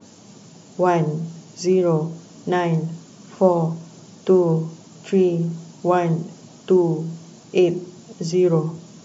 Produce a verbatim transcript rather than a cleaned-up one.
one zero nine four two three one two eight zero.